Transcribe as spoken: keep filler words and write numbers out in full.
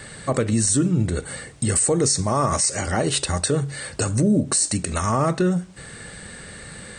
aber die Sünde ihr volles Maß erreicht hatte, da wuchs die Gnade